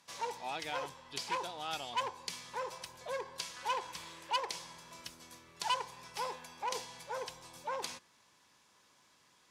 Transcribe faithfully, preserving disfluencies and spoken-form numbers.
Oh, I got him. Just keep that light on.